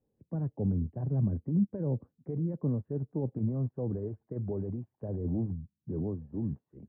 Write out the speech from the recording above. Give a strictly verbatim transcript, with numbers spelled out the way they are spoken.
para comentarla, Martín, pero quería conocer tu opinión sobre este bolerista de voz, de voz dulce.